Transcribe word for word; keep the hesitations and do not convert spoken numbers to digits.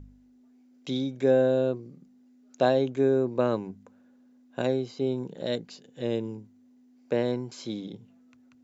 Tigerbalm Hygin X and Pansy